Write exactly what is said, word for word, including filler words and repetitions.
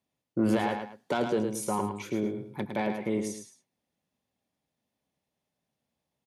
That doesn't sound true. I bet he's...